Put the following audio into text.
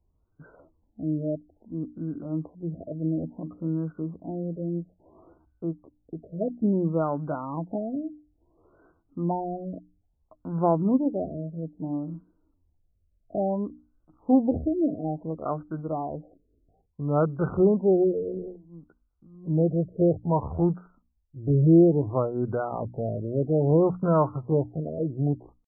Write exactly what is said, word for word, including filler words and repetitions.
En je hebt mensen die geabonneerd zijn op Clunursus en je denkt, ik, ik heb nu wel data, maar wat moet ik er eigenlijk mee? En hoe begin je eigenlijk als bedrijf? Nou, het begint met het zeg maar goed beheren van je data. Er wordt al heel snel gezegd van ik moet